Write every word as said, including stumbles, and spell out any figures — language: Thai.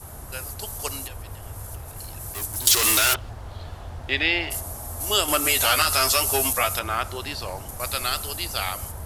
แต่ทุกคนจะเป็นอย่างนั้นเด็กกุศลนะทีนี้เมื่อมันมีฐานะทางสังคมปรารถนาตัวที่สองปรารถนาตัวที่สาม